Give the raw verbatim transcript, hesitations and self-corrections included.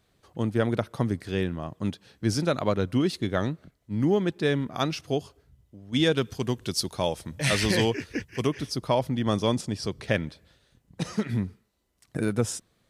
Und wir haben gedacht, komm, wir grillen mal. Und wir sind dann aber da durchgegangen, nur mit dem Anspruch, weirde Produkte zu kaufen. Also so Produkte zu kaufen, die man sonst nicht so kennt. Das